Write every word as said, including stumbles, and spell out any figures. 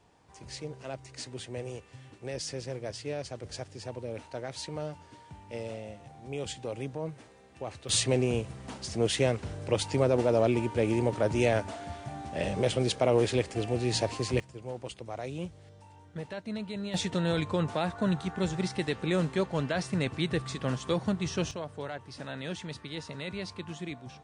Ανάπτυξη που σημαίνει νέες θέσεις εργασίας, απεξάρτηση από τα ορυκτά καύσιμα, ε, μείωση των ρήπων, που αυτό σημαίνει στην ουσία προστήματα που καταβάλει η Κυπριακή Δημοκρατία ε, μέσω της παραγωγής ηλεκτρισμού, της αρχής ηλεκτρισμού όπως το παράγει. Μετά την εγκαινίαση των αιωλικών πάρκων, η Κύπρος βρίσκεται πλέον πιο κοντά στην επίτευξη των στόχων της όσο αφορά τις ανανεώσιμες πηγές ενέργειας και τους ρήπους.